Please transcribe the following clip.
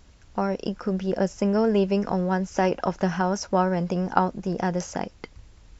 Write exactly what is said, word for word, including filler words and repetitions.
or IT could be A single living on one side of the house while renting out the other side